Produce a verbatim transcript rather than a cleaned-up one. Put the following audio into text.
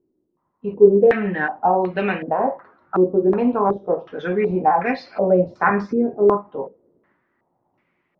I condemna el demandat al pagament de les costes originades a la instància elector.